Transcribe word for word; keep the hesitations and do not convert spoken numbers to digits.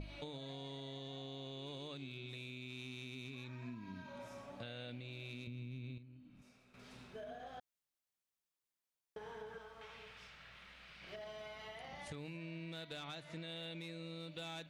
الضالين آمين. ثم بعثنا من بعد